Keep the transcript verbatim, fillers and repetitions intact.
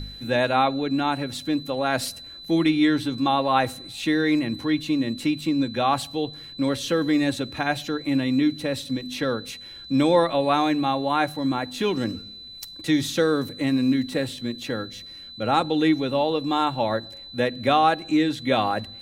that I would not have spent the last forty years of my life sharing and preaching and teaching the gospel, nor serving as a pastor in a New Testament church, nor allowing my wife or my children to serve in a New Testament church. But I believe with all of my heart that God is God,